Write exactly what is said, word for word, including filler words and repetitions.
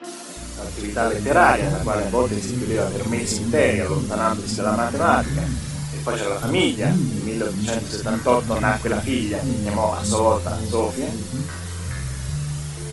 l'attività letteraria, nella quale a volte si chiudeva per mesi interi allontanandosi dalla matematica, e poi c'era la famiglia. Nel milleottocentosettantotto nacque la figlia, che chiamò a sua volta Sofia.